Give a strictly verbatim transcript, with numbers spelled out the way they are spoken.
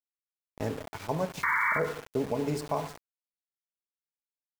And how much do one of these cost?